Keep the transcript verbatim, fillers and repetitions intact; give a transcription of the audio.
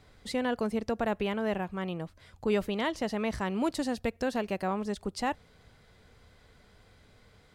al concierto para piano de Rachmaninoff, cuyo final se asemeja en muchos aspectos al que acabamos de escuchar.